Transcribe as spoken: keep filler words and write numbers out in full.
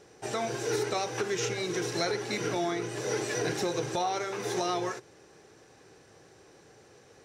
Don't stop the machine, just let it keep going until the bottom flower